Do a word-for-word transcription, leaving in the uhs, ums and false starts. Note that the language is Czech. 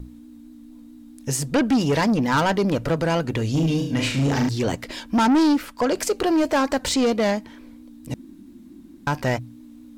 Z blbý ranní nálady mě probral kdo jiný než můj Andílek. Mami, v kolik si pro mě táta přijede? Táte,